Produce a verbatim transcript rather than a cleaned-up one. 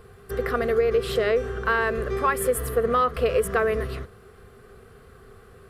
It's becoming a real issue. Um, the prices for the market is going